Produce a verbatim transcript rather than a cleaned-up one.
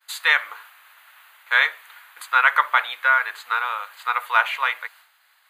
stem. Okay? It's not a campanita and it's not a it's not a flashlight. Like